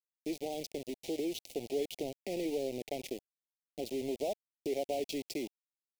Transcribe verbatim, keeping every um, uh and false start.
These wines can be produced from grapes grown anywhere in the country. As we move up, we have I G T.